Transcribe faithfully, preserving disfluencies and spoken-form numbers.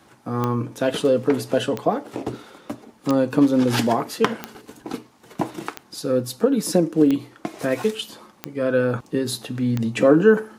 Um, it's actually a pretty special clock. Uh, it comes in this box here. So it's pretty simply packaged. We got a is to be the charger,